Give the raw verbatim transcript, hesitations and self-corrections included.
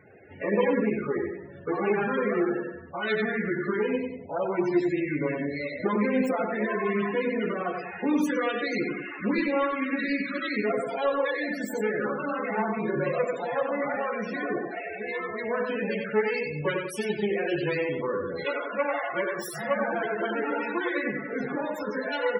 And then decree. But the decree, I agree, decree always just be you, baby. Don't get inside the head when you're thinking about who should I be. We want you to decree. That's all we're interested in. We're not going to have you debate. That's all we want is you. We want you to decree, but teach me at a James version. But decree is closer to Aaron